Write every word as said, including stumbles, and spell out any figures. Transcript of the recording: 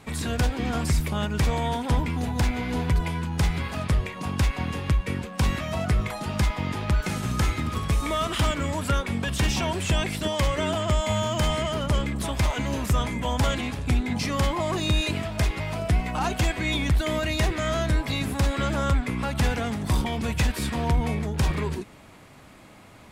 Teraz fardo بود من هنوزم به چشم شک دارم تو هنوزم با منی اینجایی اگه بیداری من دیوونم اگرم خوابه که تو رو